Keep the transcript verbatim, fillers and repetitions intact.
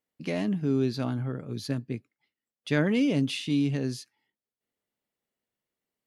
again, who is on her Ozempic journey, and she has